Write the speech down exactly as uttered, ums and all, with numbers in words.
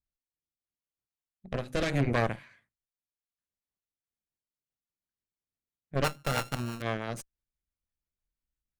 رحت لك امبارح. رحت عشان